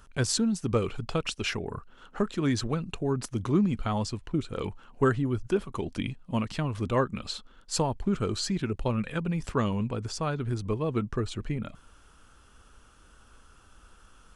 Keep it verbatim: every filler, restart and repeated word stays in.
As soon as the boat had touched the shore, Hercules went towards the gloomy palace of Pluto, where he with difficulty, on account of the darkness, saw Pluto seated upon an ebony throne by the side of his beloved Proserpina.